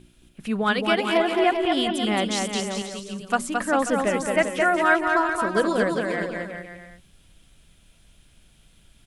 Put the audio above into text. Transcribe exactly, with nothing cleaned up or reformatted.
If you want to get ahead of the F B A's Majesty, you fussy curls had better set your alarm clocks a little earlier.